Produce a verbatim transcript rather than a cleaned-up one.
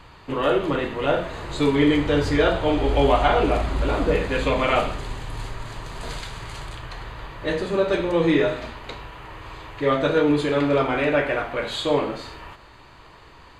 manipular, subir la intensidad o, o bajarla, ¿verdad? De, de su aparato. Esto es una tecnología que va a estar revolucionando la manera que las personas